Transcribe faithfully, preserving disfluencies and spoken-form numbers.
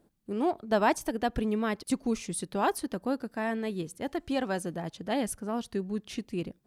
Ну, давайте тогда принимать текущую ситуацию такой, какая она есть. Это первая задача, да, я сказала, что их будет четыре.